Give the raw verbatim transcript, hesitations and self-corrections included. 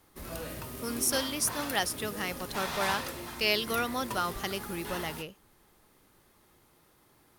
ঊনচল্লিছ নং ৰাষ্ট্ৰীয় ঘাইপথৰ পৰা তেলগৰমত বাওঁফালে ঘূৰিব লাগে